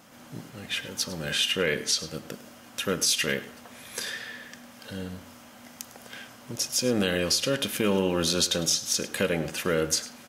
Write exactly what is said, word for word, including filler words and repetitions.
Make sure it's on there straight so that the thread's straight. And once it's in there, you'll start to feel a little resistance. It's at cutting the threads.